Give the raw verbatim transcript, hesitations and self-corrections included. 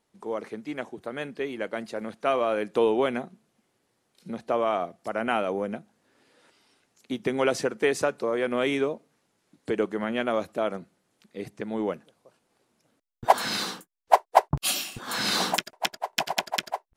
con Argentina justamente, y la cancha no estaba del todo buena, no estaba para nada buena. Y tengo la certeza, todavía no ha ido, pero que mañana va a estar este, muy buena.